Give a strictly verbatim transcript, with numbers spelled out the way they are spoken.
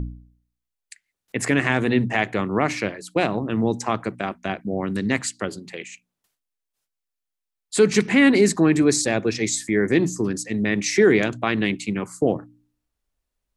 It's going to have an impact on Russia as well, and we'll talk about that more in the next presentation. So Japan is going to establish a sphere of influence in Manchuria by nineteen oh four.